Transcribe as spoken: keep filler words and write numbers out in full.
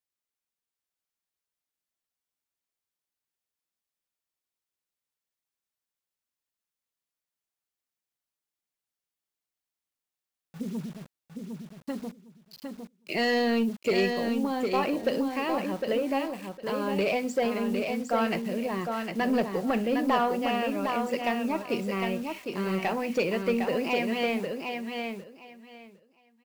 Ờ, chị cũng, ơ, chị có ý cũng, tưởng ơ, khá có là ý hợp tưởng lý khá đó. là hợp lý Ờ, đó. để em xem Ờ, em để em em coi xem lại em thử em là coi lại thử năng lực là của mình đến năng lực đâu của mình nha, đến rồi em đâu sẽ nha, cân nhắc rồi em chuyện sẽ này. cân nhắc chuyện Ờ, này. cảm ơn chị đã Ờ, tin cảm tưởng ơn chị em đã tin hen. tưởng em hen.